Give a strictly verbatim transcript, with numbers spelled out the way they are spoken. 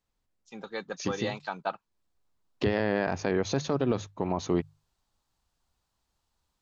Siento que te Sí, podría sí. encantar. ¿Qué, o sea, yo sé sobre los, como su